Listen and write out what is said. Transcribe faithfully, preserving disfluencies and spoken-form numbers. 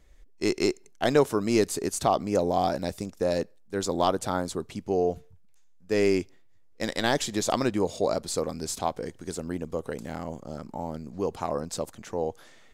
it, it I know for me, it's it's taught me a lot, and I think that there's a lot of times where people, they, and, and I actually just, I'm going to do a whole episode on this topic because I'm reading a book right now um, on willpower and self-control.